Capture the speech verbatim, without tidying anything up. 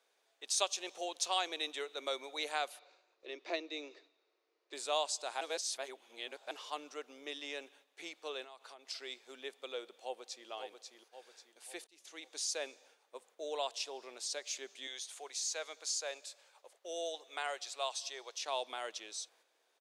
It's such an important time in India at the moment. We have an impending disaster, and one hundred million people in our country who live below the poverty line. fifty-three percent of all our children are sexually abused. forty-seven percent of all marriages last year were child marriages.